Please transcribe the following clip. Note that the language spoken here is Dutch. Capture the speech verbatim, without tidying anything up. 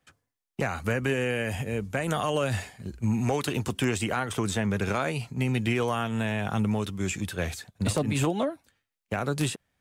Ja, we hebben uh, bijna alle motorimporteurs die aangesloten zijn bij de R A I... nemen deel aan, uh, aan de Motorbeurs Utrecht. Is dat bijzonder? Ja, dat is